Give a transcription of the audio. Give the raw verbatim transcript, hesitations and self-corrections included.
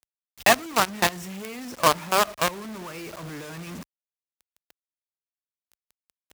Everyone has his or her own way of learning.